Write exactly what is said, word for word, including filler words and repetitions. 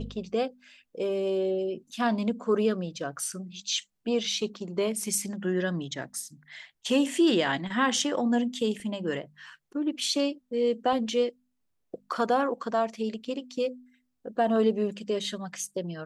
şekilde e, kendini koruyamayacaksın. Hiçbir şekilde sesini duyuramayacaksın. Keyfi yani her şey onların keyfine göre. Böyle bir şey e, bence o kadar o kadar tehlikeli ki ben öyle bir ülkede yaşamak istemiyorum.